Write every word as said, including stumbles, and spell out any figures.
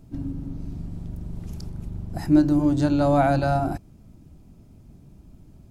أحمده جل وعلا